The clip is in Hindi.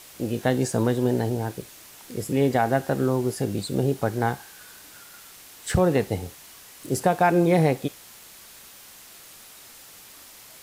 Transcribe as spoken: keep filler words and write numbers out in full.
गीता जी समझ में नहीं आती, इसलिए ज़्यादातर लोग उसे बीच में ही पढ़ना छोड़ देते हैं। इसका कारण यह है कि